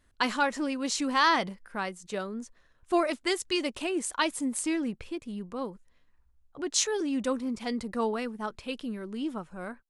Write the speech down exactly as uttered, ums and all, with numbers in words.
"I heartily wish you had," cries Jones, "for if this be the case, I sincerely pity you both. But surely you don't intend to go away without taking your leave of her?"